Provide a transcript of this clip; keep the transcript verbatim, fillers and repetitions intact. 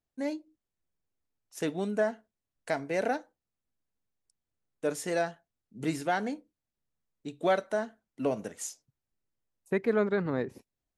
Disney. Segunda, Canberra. Tercera, Brisbane. Y cuarta, Londres. Sé que Londres no es.